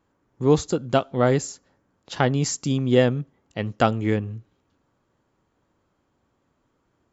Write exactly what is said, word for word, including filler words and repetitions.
Roasted Duck Rice, Chinese Steamed Yam and Tang Yuen